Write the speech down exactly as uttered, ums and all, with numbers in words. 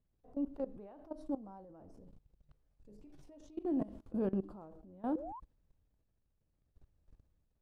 Punkte wert als normalerweise. Es gibt verschiedene Höhlenkarten, ja.